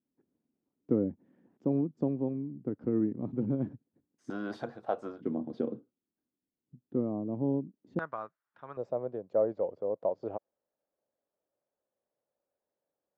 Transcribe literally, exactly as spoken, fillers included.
对，中中锋的 Curry 嘛，对不对？是，他这就蛮好笑的。对啊，然后现在把他们的三分点交易走之后，导致他